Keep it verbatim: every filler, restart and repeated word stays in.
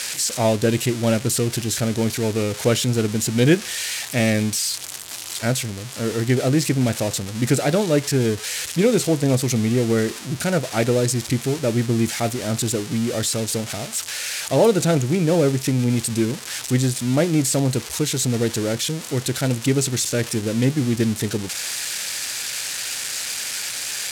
I'll dedicate one episode to just kind of going through all the questions that have been submitted and answering them, or, or give at least giving my thoughts on them, because I don't like to, you know, this whole thing on social media where we kind of idolize these people that we believe have the answers that we ourselves don't have. A lot of the times we know everything we need to do. We just might need someone to push us in the right direction, or to kind of give us a perspective that maybe we didn't think of.